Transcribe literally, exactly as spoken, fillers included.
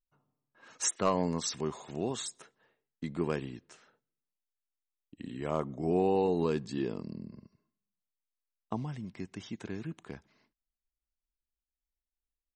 стал на свой хвост и говорит: «Я голоден». А маленькая-то хитрая рыбка